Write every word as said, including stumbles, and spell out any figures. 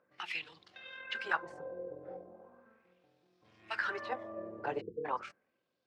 Aferin oğlum. Çok iyi yapmışsın. Bak Hamit'ciğim, kardeşim böyle olur.